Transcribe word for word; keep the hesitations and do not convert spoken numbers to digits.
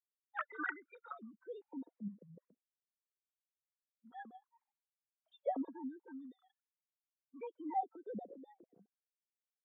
あくまで世界のクリスマスなんだ。だが、貴様が望むなら、できないことなどない。